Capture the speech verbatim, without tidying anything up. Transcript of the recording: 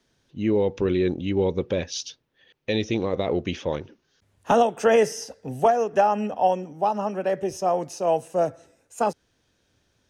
You are brilliant. You are the best. Anything like that will be fine. Hello, Chris. Well done on one hundred episodes of uh,